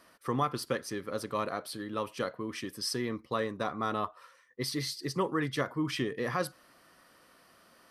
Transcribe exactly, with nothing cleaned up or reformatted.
from my perspective, as a guy that absolutely loves Jack Wilshere, to see him play in that manner, it's just it's not really Jack Wilshere. It has